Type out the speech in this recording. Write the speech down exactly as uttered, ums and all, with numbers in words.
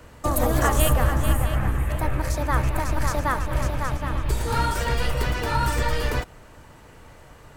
רגע, קצת מחשבה, קצת מחשבה, מחשבה.